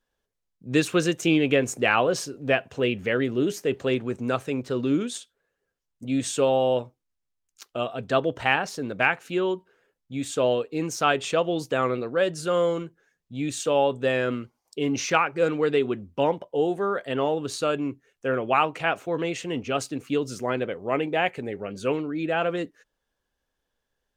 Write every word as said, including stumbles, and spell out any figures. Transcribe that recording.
This was a team against Dallas that played very loose. They played with nothing to lose. You saw a, a double pass in the backfield. You saw inside shovels down in the red zone. You saw them in shotgun where they would bump over, and all of a sudden they're in a wildcat formation, and Justin Fields is lined up at running back, and they run zone read out of it.